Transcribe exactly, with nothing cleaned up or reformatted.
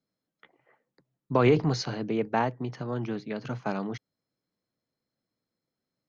با یک مصاحبهی بد میتوان جزئیات را فراموش کرد.